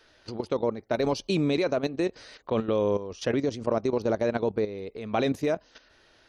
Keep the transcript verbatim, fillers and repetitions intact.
Por supuesto, conectaremos inmediatamente con los servicios informativos de la cadena COPE en Valencia